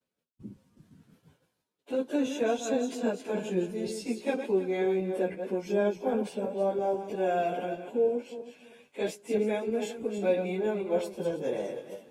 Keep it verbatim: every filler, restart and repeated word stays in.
Tot això sense perjudici que pugueu interposar qualsevol altre recurs que estimeu més convenient al vostre dret.